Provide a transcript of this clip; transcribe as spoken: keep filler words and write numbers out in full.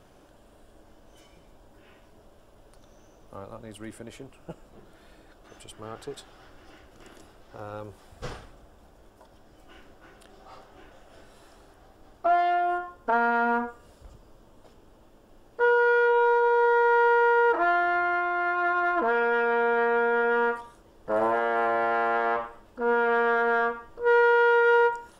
Alright, that needs refinishing. I've just marked it. Um,